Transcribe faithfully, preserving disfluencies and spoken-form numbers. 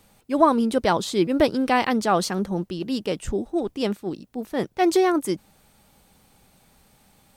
有网民就表示，原本应该按照相同比例给储户垫付一部分，但这样子